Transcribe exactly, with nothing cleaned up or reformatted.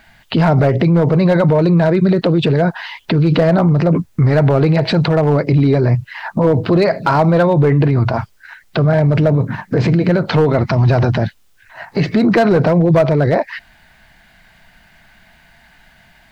कि हाँ बैटिंग में ओपनिंग अगर बॉलिंग ना भी मिले तो भी चलेगा, क्योंकि क्या है ना, मतलब मेरा बॉलिंग एक्शन थोड़ा वो इलीगल है, वो पूरे आप मेरा वो बेंड नहीं होता, तो मैं मतलब बेसिकली क्या थ्रो करता हूँ ज्यादातर, स्पिन कर लेता हूँ वो बात अलग है।